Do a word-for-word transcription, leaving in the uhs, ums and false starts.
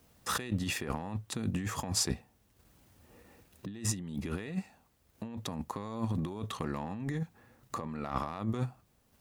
très différente du français. Les immigrés ont encore d'autres langues comme l'arabe